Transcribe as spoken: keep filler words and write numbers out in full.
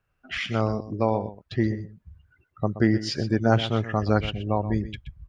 National Law Team competes in the National Transactional Law Meet.